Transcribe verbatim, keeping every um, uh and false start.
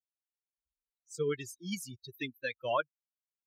So it is easy to think that God